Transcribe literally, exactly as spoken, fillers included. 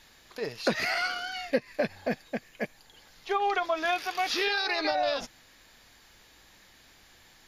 Fish. Shoot him, Elizabeth! Shoot him, Elizabeth!